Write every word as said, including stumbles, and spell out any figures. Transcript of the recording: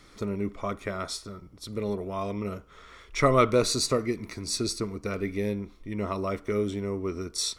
done a new podcast, and it's been a little while. I'm going to try my best to start getting consistent with that again. You know how life goes, you know, with its